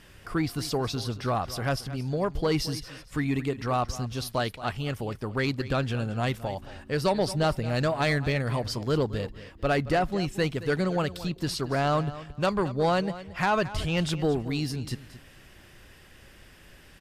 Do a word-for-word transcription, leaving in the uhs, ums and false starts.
increase the sources of drops. There has to be more places for you to get drops than just like a handful, like the Raid the Dungeon and the Nightfall. There's almost nothing. I know Iron Banner helps a little bit, but I definitely think if they're going to want to keep this around, number one, have a tangible reason to